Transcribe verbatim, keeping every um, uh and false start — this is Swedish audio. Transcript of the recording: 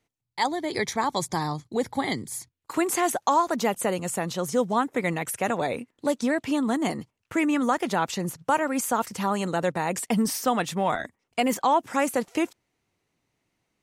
Elevate your travel style with Quince. Quince has all the jet-setting essentials you'll want for your next getaway, like European linen, premium luggage options, buttery soft Italian leather bags, and so much more. And is all priced at fifty